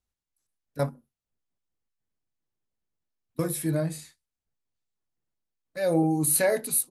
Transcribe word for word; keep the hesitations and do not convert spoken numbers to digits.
Tá, dois finais. É, o certo.